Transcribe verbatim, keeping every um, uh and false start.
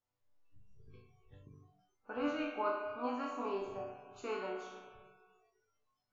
Рыжий кот, не засмейся. Челлендж.